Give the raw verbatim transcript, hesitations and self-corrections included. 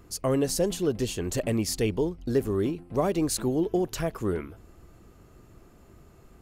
are an essential addition to any stable, livery, riding school or tack room.